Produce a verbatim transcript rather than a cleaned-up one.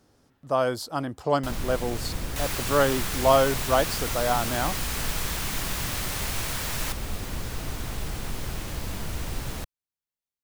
those unemployment levels at the very low rates that they are now.